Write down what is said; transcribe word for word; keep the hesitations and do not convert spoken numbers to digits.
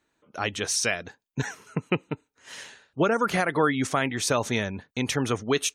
I just said. Whatever category you find yourself in, in terms of which